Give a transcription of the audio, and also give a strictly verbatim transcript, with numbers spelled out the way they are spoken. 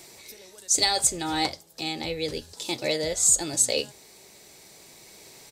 So now it's not, and I really can't wear this unless I